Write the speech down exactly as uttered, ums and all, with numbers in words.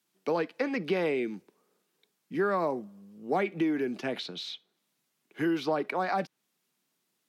But, like, in the game, you're a white dude in Texas who's, like, like I,